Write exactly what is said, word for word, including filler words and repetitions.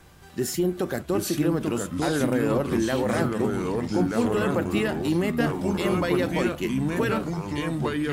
de ciento catorce kilómetros alrededor del lago Ranco, con punto de partida y meta en Bahía Coique. Fueron